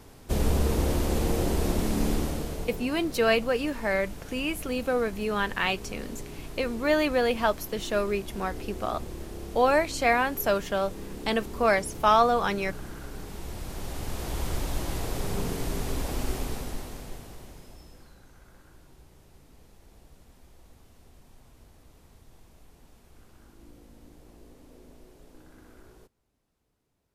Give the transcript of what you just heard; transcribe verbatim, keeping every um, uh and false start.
If you enjoyed what you heard, please leave a review on iTunes. It really, really helps the show reach more people. Or share on social, and of course, follow on your